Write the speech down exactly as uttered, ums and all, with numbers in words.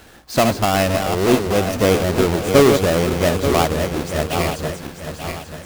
sometime late Wednesday and early Thursday, and again, it's Friday, that gives that chance.